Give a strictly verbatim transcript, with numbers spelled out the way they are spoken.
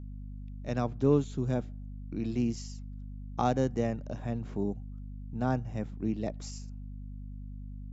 And of those who have released, other than a handful, none have relapsed.